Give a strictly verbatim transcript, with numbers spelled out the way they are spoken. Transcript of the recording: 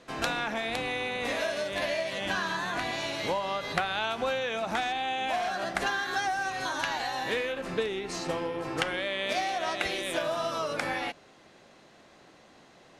My hand. You take my hand. What time we'll have. What a time we'll have. It'll be so great.